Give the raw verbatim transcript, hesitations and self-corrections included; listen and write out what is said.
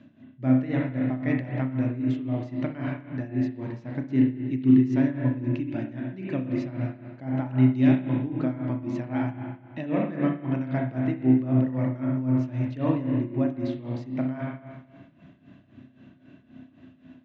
Batik yang Anda pakai datang dari Sulawesi Tengah, dari sebuah desa kecil. Itu desa yang memiliki banyak nikel di sana, kata Nindya membuka pembicaraan. Elon memang mengenakan batik boba berwarna nuansa hijau yang dibuat di Sulawesi Tengah.